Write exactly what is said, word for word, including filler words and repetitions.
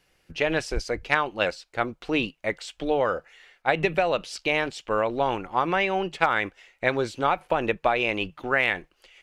Genesis, Accountless, Complete, Explorer. I developed ScanSpur alone on my own time and was not funded by any grant.